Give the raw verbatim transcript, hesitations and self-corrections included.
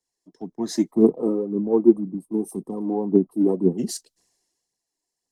À propos, c'est que euh, le monde du business est un monde qui a des risques.